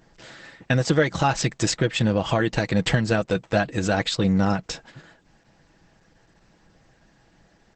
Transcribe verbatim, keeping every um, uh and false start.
And that's a very classic description of a heart attack, and it turns out that that is actually not